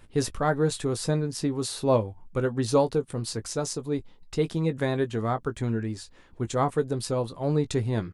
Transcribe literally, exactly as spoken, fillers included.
His progress to ascendancy was slow, but it resulted from successively taking advantage of opportunities which offered themselves only to him.